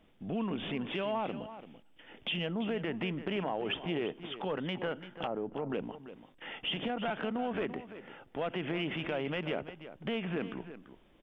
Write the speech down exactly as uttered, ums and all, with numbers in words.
Bunul simț e o armă. Cine nu vede din prima o știre scornită, are o problemă. Și chiar dacă nu o vede, poate verifica imediat. De exemplu,